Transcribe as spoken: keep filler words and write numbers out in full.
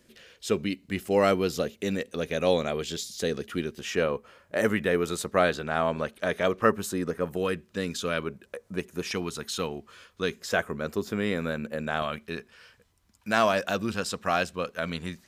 So be, before I was like in it like at all, and I was just say like tweet at the show. Every day was a surprise, and now I'm like like I would purposely like avoid things so I would like the show was like so like sacramental to me, and then and now I it, now I, I lose that surprise. But I mean he